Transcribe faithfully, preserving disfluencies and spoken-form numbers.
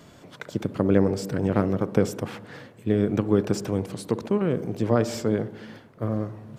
какие-то проблемы на стороне раннера тестов или другой тестовой инфраструктуры, девайсы